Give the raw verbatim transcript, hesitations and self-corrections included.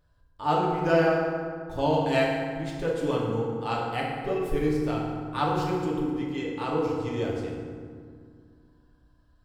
আল বিদায়া খ এক পৃষ্ঠা চুয়ান্ন আর একদল ফেরেশতা আরশের চতুর্দিকে আরশ ঘিরে আছেন।